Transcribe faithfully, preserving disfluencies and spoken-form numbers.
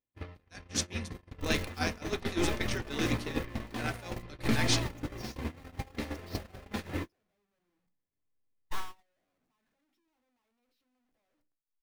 that just means, like, I, I looked, it was a picture of Billy the Kid, and I felt a connection.